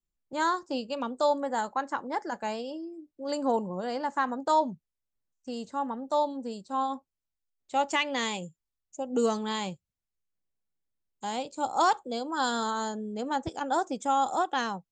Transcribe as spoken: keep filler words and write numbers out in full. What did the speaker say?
nhá. Thì cái mắm tôm bây giờ quan trọng nhất là cái linh hồn của cái đấy là pha mắm tôm. Thì cho mắm tôm thì cho cho chanh này, cho đường này. Đấy, cho ớt, nếu mà nếu mà thích ăn ớt thì cho ớt vào.